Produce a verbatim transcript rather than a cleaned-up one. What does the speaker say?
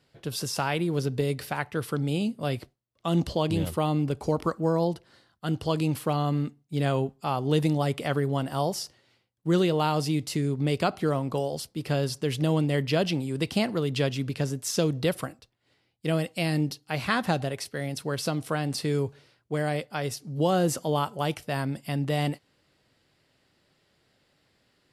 of society was a big factor for me, like unplugging yeah. from the corporate world, unplugging from, you know, uh, living like everyone else really allows you to make up your own goals because there's no one there judging you. They can't really judge you because it's so different, you know, and, and I have had that experience where some friends who, where I, I was a lot like them and then